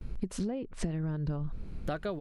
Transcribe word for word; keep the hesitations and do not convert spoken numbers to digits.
It's late, said Arundel. Taka